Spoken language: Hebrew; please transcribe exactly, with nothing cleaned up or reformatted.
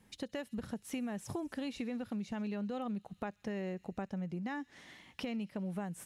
השתתף בחצי מהסכום, קרי שבעים וחמישה מיליון דולר מקופת קופת המדינה. קני כמובן